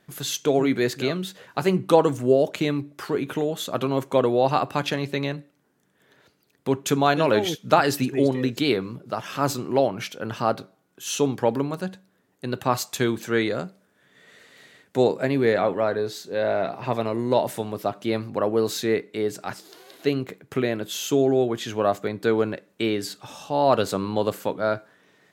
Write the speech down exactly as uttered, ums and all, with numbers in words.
for story-based no. games. I think God of War came pretty close. I don't know if God of War had to patch anything in. But to my knowledge, that is the only days. game that hasn't launched and had some problem with it in the past two, three years. But anyway, Outriders, uh, having a lot of fun with that game. What I will say is I think playing it solo, which is what I've been doing, is hard as a motherfucker.